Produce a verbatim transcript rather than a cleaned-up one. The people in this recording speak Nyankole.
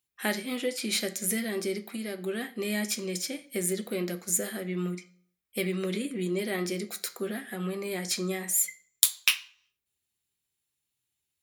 Hariho enjoki ishatu z'erangi erikwiragura n'eya kinekye ezirikwenda kuza aha bimuri. Ebimuri biine erangi erikutukura hamwe n'eya kinyaatsi.